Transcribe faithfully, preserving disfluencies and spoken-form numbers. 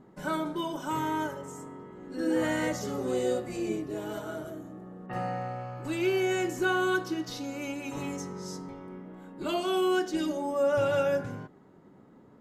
Humble hearts, let your will be done. We exalt you, Jesus. Lord, you're worthy.